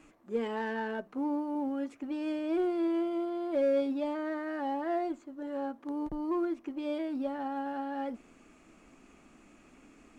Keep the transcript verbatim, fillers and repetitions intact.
Запуск веяс, запуск веяс.